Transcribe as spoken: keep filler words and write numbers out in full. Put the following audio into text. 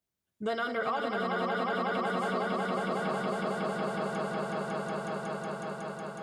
Then under automatic